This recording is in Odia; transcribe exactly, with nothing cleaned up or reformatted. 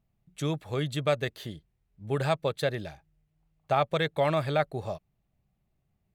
ଚୁପ୍ ହୋଇଯିବା ଦେଖି, ବୁଢ଼ା ପଚାରିଲା, ତା'ପରେ କ'ଣ ହେଲା କୁହ ।